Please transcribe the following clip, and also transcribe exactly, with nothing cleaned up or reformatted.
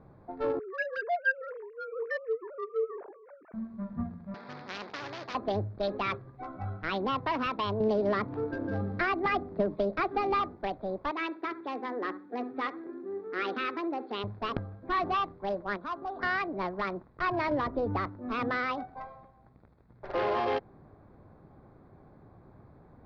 A dinky duck, I never have any luck. I'd like to be a celebrity, but I'm stuck as a luckless duck. I haven't a chance that, cause everyone has me on the run. An unlucky duck, am I?